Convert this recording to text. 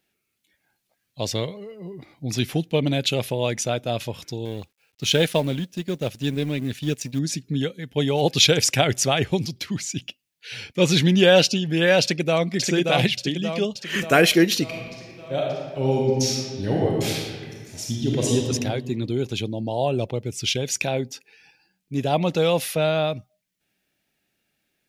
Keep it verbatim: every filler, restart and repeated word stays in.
Also unsere Football-Manager-Erfahrung sagt einfach, der, der Chef-Analytiker, der verdient immer irgendwie vierzigtausend pro Jahr, der Chef-Scout zweihunderttausend. Das ist meine erste, mein erster Gedanke. Der ist billiger. Der ist günstig. Ja. Und ja, das videobasierte Scouting natürlich, das ist ja normal, aber ob jetzt der Chef-Scout nicht einmal darf, äh,